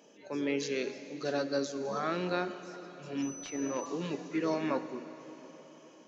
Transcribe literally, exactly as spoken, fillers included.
ukomeje kugaragaza ubuhanga mu mukino w'umupira w'amaguru